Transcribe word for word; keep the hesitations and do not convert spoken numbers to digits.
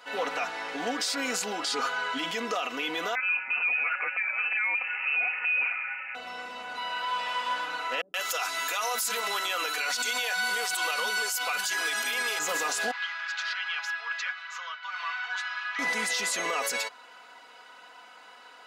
спорта. Лучшие из лучших. Легендарные имена. Это гала-церемония награждения международной спортивной премии за заслуги и достижения в спорте «Золотой мангуст» две тысячи семнадцать.